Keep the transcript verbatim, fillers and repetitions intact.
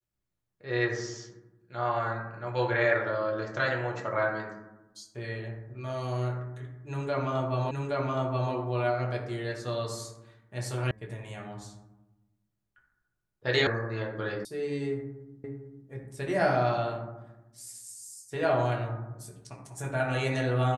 Es, no, no puedo creerlo, lo extraño mucho realmente. Sí, no, nunca más vamos, nunca más vamos a poder repetir esos, esos que teníamos. Estaría un día el colegio. Sí, eh, sería, sería bueno sentarnos ahí en el banco.